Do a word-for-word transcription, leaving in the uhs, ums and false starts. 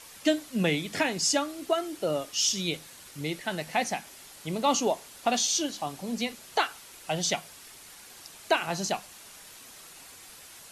跟煤炭相关的事业，煤炭的开采，你们告诉我它的市场空间大还是小？大还是小？